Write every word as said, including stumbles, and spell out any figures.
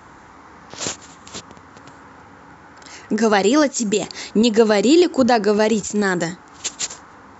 говорила тебе не говорили куда говорить надо